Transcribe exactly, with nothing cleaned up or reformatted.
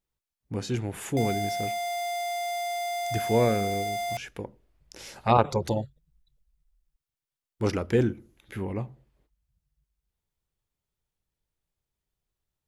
Moi aussi, je m'en fous en vrai des messages. Des fois, euh, je sais pas. Ah, t'entends. Moi, je l'appelle, puis voilà.